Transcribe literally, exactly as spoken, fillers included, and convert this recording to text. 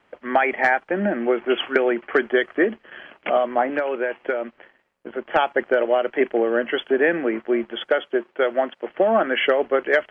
might happen, and was this really predicted? Um, I know that um, it's a topic that a lot of people are interested in. We we discussed it uh, once before on the show, but after